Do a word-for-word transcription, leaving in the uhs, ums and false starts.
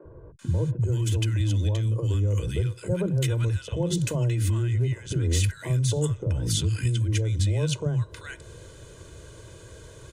Most attorneys, Most attorneys only do one, one or the other. Kevin has, Kevin has almost twenty-five years of experience on both sides, which means he has more practice.